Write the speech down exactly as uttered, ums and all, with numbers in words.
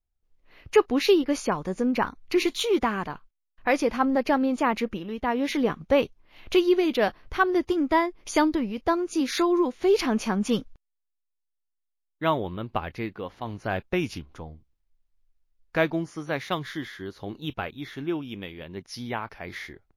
这不是一个小的增长，这是巨大的，而且他们的账面价值比率大约是两倍，这意味着他们的订单相对于当季收入非常强劲。让我们把这个放在背景中。该公司在上市时从一百一十六亿美元的积压开始，